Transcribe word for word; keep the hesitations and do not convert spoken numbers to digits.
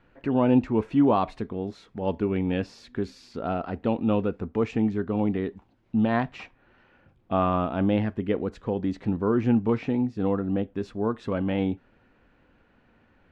to run into a few obstacles while doing this because uh, I don't know that the bushings are going to match. Uh, I may have to get what's called these conversion bushings in order to make this work, so I may